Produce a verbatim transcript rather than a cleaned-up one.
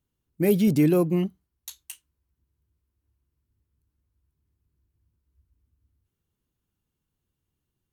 méjìdínlógún,